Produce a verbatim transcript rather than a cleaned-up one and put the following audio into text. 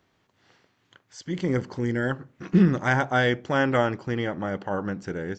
Speaking of cleaner, I, I planned on cleaning up my apartment today,